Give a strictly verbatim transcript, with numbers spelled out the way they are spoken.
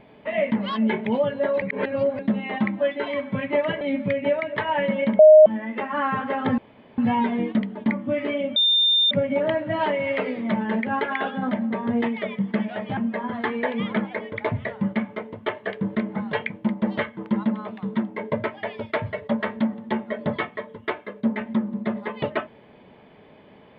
बोलो करो मैं अपनी बड़वनी बड़वनाए आगा गंदाए अपनी बड़वनाए आगा गंदाए गंदाए